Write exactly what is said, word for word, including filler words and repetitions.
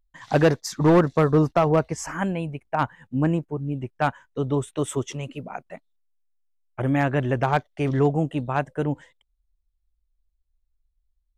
अगर रोड पर डुलता हुआ किसान नहीं दिखता, मणिपुर नहीं दिखता, तो दोस्तों सोचने की बात है। और मैं अगर लद्दाख के लोगों की बात करूं,